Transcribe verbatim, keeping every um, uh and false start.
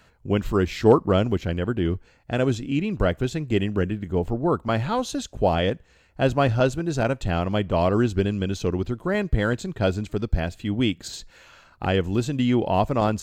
went for a short run, which I never do, and I was eating breakfast and getting ready to go for work. My house is quiet as my husband is out of town and my daughter has been in Minnesota with her grandparents and cousins for the past few weeks. I have listened to you off and on